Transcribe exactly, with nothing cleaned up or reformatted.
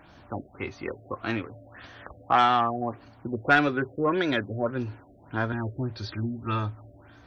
don't pace yet. So anyway, uh, at the time of this filming, I haven't I haven't had time to sleep. Uh,